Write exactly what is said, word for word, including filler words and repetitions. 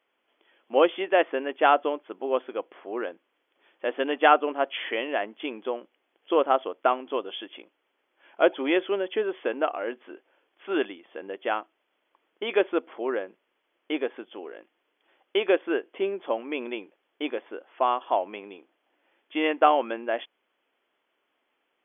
摩西在神的家中只不过是个仆人，在神的家中他全然尽忠，做他所当做的事情。而主耶稣呢，却是神的儿子，治理神的家。一个是仆人，一个是主人，一个是听从命令，一个是发号命令。今天当我们来